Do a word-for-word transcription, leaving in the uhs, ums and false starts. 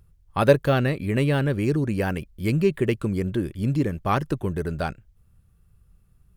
அதற்கான இணையான வேறொரு யானை எங்கே கிடைக்கும் என்று இந்திரன் பார்த்துக் கொண்டிருந்தான்.